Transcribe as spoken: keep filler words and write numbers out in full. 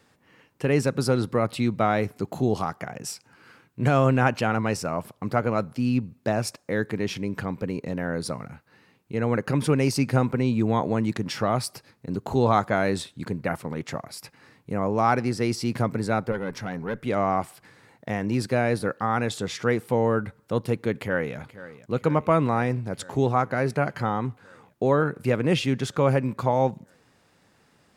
Today's episode is brought to you by the Cool Hot Guys. No, not John and myself. I'm talking about the best air conditioning company in Arizona. You know, when it comes to an A C company, you want one you can trust, and the Cool Hot Guys you can definitely trust. You know, a lot of these A C companies out there are going to try and rip you off, and these guys, they're honest, they're straightforward, they'll take good care of you. Look them up online. That's cool hot guys dot com. Or if you have an issue, just go ahead and call